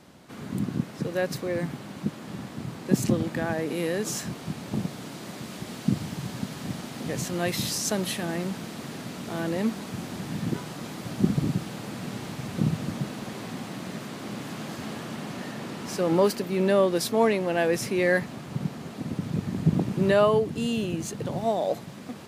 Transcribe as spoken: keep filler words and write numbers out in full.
So that's where this little guy is. Got some nice sunshine on him. So most of you know this morning when I was here, no ease at all.